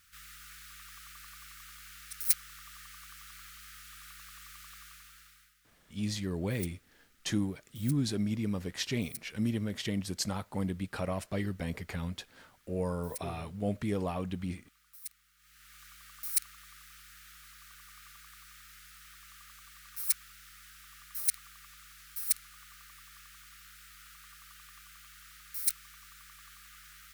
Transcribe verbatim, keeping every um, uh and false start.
Easier way to use a medium of exchange, a medium of exchange that's not going to be cut off by your bank account or uh, won't be allowed to be